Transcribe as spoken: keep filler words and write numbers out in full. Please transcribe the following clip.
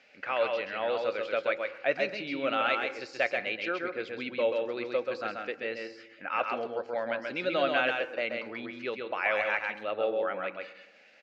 in college and all this other stuff. Like, I think to you and I, it's just second nature because we both really focus on fitness and optimal performance. And even though I'm not at the Ben Greenfield biohacking level where I'm like